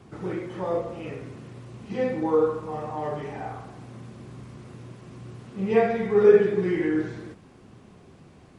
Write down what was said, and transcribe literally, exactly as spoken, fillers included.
Quick Trust in His work on our behalf. And yet these religious leaders